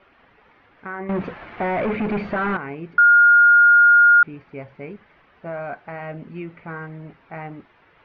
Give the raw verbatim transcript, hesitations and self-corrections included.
And uh, if you decide G C S E, so um, you can um,